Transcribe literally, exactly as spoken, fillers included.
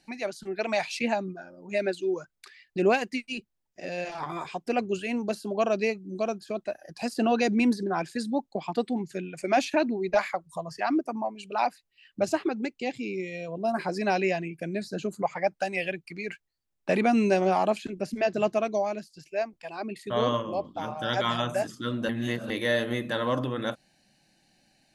كوميديا بس من غير ما يحشيها وهي مزقوقه. دلوقتي حط لك جزئين بس مجرد ايه مجرد تحس ان هو جايب ميمز من على الفيسبوك وحاططهم في في مشهد ويضحك وخلاص. يا عم طب ما هو مش بالعافيه. بس احمد مكي يا اخي والله انا حزين عليه، يعني كان نفسي اشوف له حاجات تانية غير الكبير. تقريبا ما اعرفش انت سمعت لا تراجع ولا استسلام، كان عامل فيه دور اللي هو اه بتاع تراجع على ادهم ده. استسلام ده جامد، انا برضو من